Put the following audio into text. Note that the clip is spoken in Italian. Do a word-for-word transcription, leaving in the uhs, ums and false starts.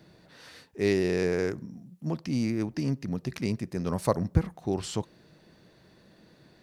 E molti utenti, molti clienti tendono a fare un percorso